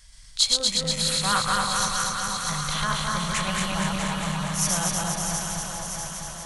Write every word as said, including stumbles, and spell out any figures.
Children frogs and half been trained by servants.